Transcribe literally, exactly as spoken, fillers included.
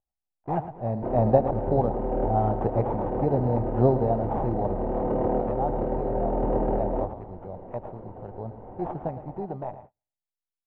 Yeah, and, and that's important uh, to actually get in there, drill down and see what it is. And I think that porosity we've got, absolutely critical. And here's the thing, if you do the math,